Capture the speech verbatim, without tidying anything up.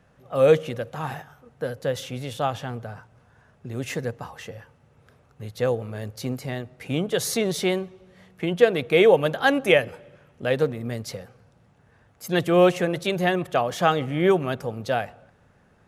儿子的大的在十字架上的流出的宝血，你叫我们今天凭着信心，凭着你给我们的恩典来到你的面前。现在主，求你今天早上与我们同在，